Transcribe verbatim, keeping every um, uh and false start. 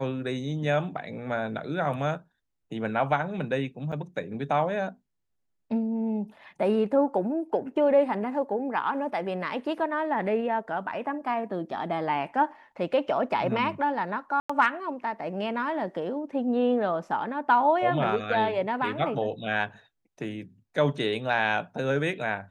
Thư đi với nhóm bạn mà nữ không á, thì mình áo vắng mình đi cũng hơi bất tiện buổi tối á. Ừm, tại vì Thư cũng cũng chưa đi thành ra Thư cũng không rõ nữa, tại vì nãy Chí có nói là đi ờ, cỡ bảy tám cây từ chợ Đà Lạt á, thì cái chỗ chạy mát Ừ, đó là nó có vắng không ta? Tại nghe nói là kiểu thiên nhiên rồi sợ nó tối á, đúng mình đi chơi rồi, vậy nó thì vắng bắt thì. buộc mà. Thì câu chuyện là tôi mới biết là